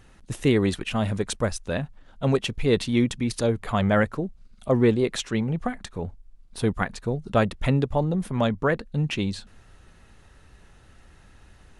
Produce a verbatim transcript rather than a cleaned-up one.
The theories which I have expressed there, and which appear to you to be so chimerical, are really extremely practical. So practical that I depend upon them for my bread and cheese.